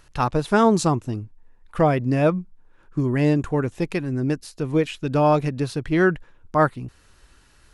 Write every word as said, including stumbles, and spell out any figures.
"Top has found something," cried Neb, who ran toward a thicket in the midst of which the dog had disappeared, barking.